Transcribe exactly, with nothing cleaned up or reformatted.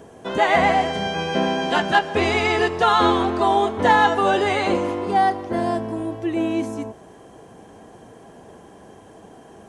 Peut-être rattraper le temps qu'on t'a volé. Y a de la complicité.